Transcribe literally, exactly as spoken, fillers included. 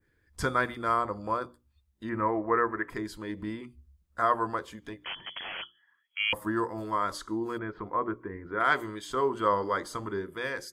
ten ninety-nine a month, you know, whatever the case may be, however much you think for your online schooling and some other things. And I haven't even showed y'all like some of the advanced